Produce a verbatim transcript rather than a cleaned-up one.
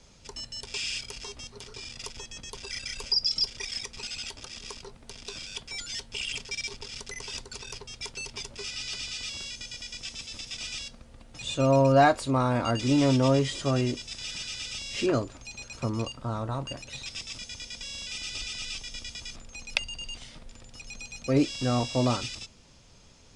So that's my Arduino Noise Toy shield from Loud Objects. Wait, no, hold on.